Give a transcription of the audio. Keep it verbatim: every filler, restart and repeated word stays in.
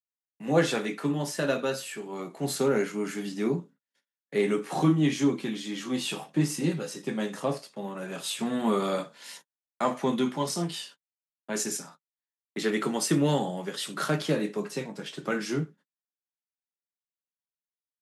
Moi, j'avais commencé à la base sur, heu, console à jouer aux jeux vidéo et le premier jeu auquel j'ai joué sur P C, bah, c'était Minecraft pendant la version, heu, un point deux point cinq. Ouais, c'est ça et j'avais commencé moi en version craquée à l'époque, tu sais, quand tu achetais pas le jeu.